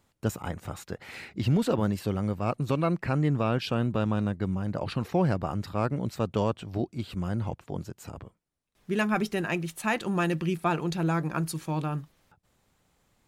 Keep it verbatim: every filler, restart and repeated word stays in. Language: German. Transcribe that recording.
das Einfachste. Ich muss aber nicht so lange warten, sondern kann den Wahlschein bei meiner Gemeinde auch schon vorher beantragen, und zwar dort, wo ich meinen Hauptwohnsitz habe. Wie lange habe ich denn eigentlich Zeit, um meine Briefwahlunterlagen anzufordern?